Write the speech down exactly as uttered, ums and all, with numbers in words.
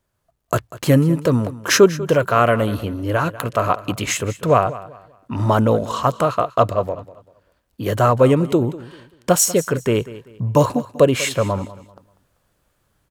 अत्यन्तं क्षुद्रकारणैः निराकृतः इति श्रुत्वा मनोहतः अभवम्, यदा वयं तु तस्य कृते बहु परिश्रमम्